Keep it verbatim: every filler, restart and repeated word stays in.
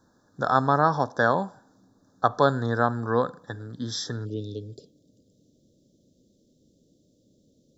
The Amara Hotel, Upper Neram Road and Yishun Green Link.